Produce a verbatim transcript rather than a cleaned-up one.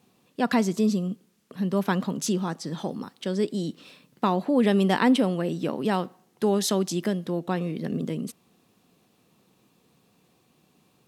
要开始进行很多反恐计划之后嘛，就是以保护人民的安全为由，要多收集更多关于人民的隐私。